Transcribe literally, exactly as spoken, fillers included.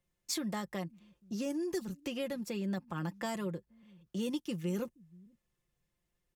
ുണ്ടാക്കാൻ എന്ത് വൃത്തികേടും ചെയ്യുന്ന പണക്കാരോട് എനിക്ക് വെറും